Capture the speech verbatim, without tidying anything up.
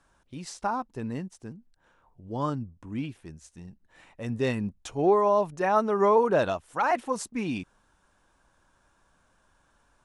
He stopped an instant, one brief instant, and then tore off down the road at a frightful speed.